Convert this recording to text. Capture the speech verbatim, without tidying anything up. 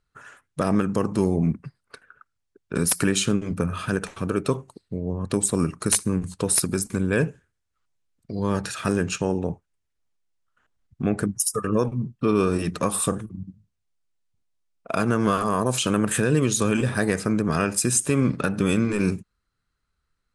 بعمل برضو اسكليشن بحالة حضرتك، وهتوصل للقسم المختص بإذن الله، وهتتحل إن شاء الله. ممكن بس الرد يتأخر. أنا ما أعرفش، أنا من خلالي مش ظاهر لي حاجة يا فندم على السيستم قد ما إن